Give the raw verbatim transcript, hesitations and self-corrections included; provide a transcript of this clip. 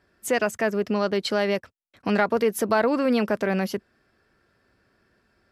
«Сэр», — рассказывает молодой человек, — «он работает с оборудованием, которое носит